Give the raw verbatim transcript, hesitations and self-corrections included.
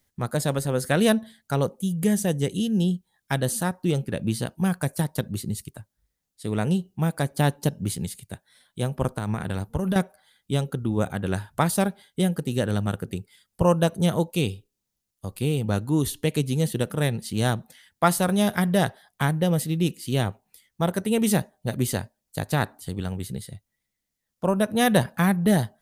Maka sahabat-sahabat sekalian, kalau tiga saja ini ada satu yang tidak bisa, maka cacat bisnis kita. Saya ulangi, maka cacat bisnis kita. Yang pertama adalah produk, yang kedua adalah pasar, yang ketiga adalah marketing. Produknya oke, oke bagus, packagingnya sudah keren, siap. Pasarnya ada, ada Mas Didik, siap. Marketingnya bisa? Nggak bisa, cacat, saya bilang bisnisnya. Produknya ada, ada.